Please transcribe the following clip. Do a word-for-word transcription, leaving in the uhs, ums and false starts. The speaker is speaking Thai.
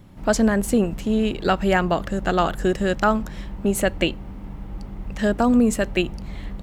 เพราะฉะนั้นสิ่งที่เราพยายามบอกเธอตลอดคือเธอต้องมีสติเธอต้องมีสติ